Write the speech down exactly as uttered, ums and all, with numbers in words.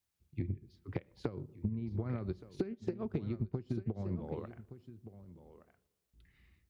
You can do this. Okay, so you need one other. So you say, okay, you can push this bowling ball around.